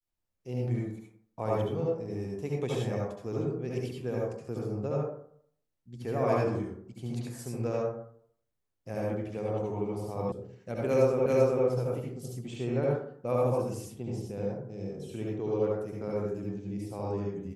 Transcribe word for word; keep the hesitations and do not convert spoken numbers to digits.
En büyük ayrımı e, tek başına yaptıkları ve ekiple yaptıklarında bir kere ayrı duruyor. İkinci kısımda eğer bir plan programı sağlıyor. Yani biraz da biraz da mesela fitness gibi şeyler daha fazla disiplin isteyen, e, sürekli olarak tekrar edilebilirliği sağlayabildiği